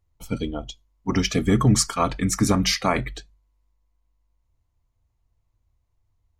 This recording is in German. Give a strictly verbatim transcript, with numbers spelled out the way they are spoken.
verringert, wodurch der Wirkungsgrad insgesamt steigt.